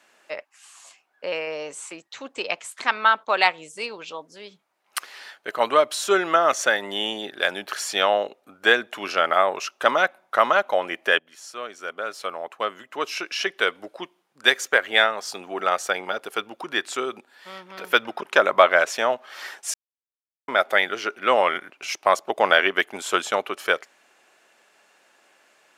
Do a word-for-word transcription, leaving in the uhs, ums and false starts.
heu, c'est tout est extrêmement polarisé aujourd'hui. Fait qu'on doit absolument enseigner la nutrition dès le tout jeune âge. Comment comment qu'on établit ça, Isabelle, selon toi? Vu que toi, je, je sais que tu as beaucoup d'expérience au niveau de l'enseignement, tu as fait beaucoup d'études, mm-hmm. tu as fait beaucoup de collaborations. Ce matin, là, je, là on, je pense pas qu'on arrive avec une solution toute faite.